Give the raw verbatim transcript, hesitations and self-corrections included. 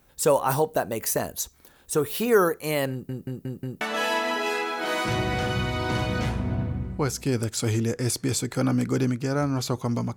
So I hope that makes sense. So here in... Wasikia idhaa Kiswahili ya S B S ukiwa na migodi migerano, nasa kwamba